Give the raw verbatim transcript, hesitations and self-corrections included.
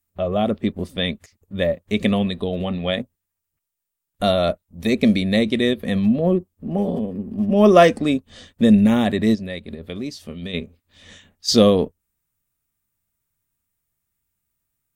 a lot of people think that it can only go one way. Uh, they can be negative, and more, more, more likely than not, it is negative, at least for me. So